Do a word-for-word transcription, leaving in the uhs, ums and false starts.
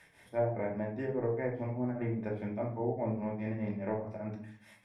O sea, realmente yo creo que eso no es una limitación tampoco cuando uno tiene dinero bastante.